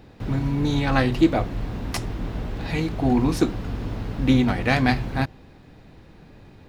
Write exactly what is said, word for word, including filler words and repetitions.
มึงมีอะไรที่แบบให้กูรู้สึกดีหน่อยได้ไหมฮะ